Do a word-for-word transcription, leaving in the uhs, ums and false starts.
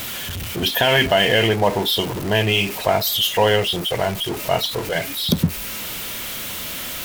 It was carried by early models of many class destroyers and Taranto-class corvettes.